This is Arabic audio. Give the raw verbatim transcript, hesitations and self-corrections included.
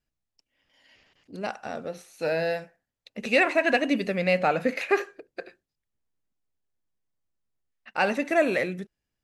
لا بس آه، انت كده محتاجة تاخدي فيتامينات على فكرة. على فكرة ال- الفيتامينات